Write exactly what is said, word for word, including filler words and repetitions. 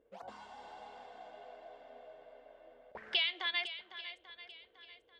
cantt थाना